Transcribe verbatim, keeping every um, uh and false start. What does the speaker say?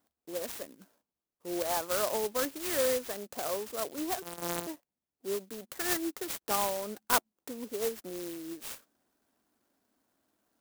listen, whoever overhears and tells what we have said will be turned to stone up to his knees.